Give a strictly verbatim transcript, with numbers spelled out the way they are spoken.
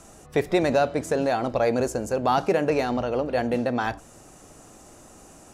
Fifty mega പിക്സലിൻ്റെ ആണ് primary sensor. ബാക്കി രണ്ട് ക്യാമറകളും രണ്ടിൻ്റെ മാക്സ്